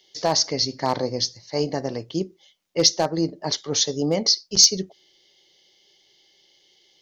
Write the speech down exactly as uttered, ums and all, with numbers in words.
les tasques i càrregues de feina de l'equip, establint els procediments i circuits.